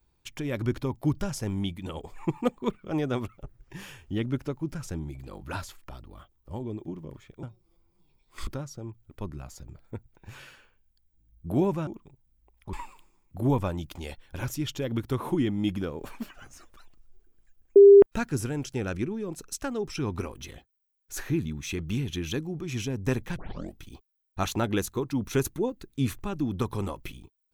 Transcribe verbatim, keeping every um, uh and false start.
Czy jakby kto kutasem mignął. No kurwa, nie dobra. Jakby kto kutasem mignął. W las wpadła. Ogon urwał się. Kutasem pod lasem. Głowa... Głowa niknie. Raz jeszcze jakby kto chujem mignął. Tak zręcznie lawirując, stanął przy ogrodzie. Schylił się bieży, rzekłbyś, że derka głupi. Aż nagle skoczył przez płot i wpadł do konopi.